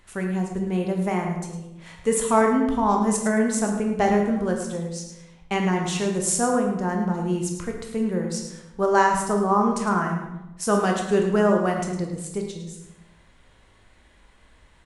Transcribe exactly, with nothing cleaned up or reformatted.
Free has been made of vanity. This hardened palm has earned something better than blisters, and I'm sure the sewing done by these pricked fingers will last a long time. So much goodwill went into the stitches.